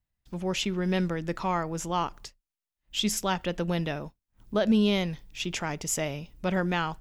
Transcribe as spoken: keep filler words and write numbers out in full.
Before she remembered, the car was locked. She slapped at the window. "Let me in," she tried to say, but her mouth